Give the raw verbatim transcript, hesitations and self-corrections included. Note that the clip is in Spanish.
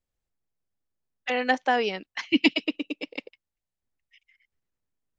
Pero no está bien.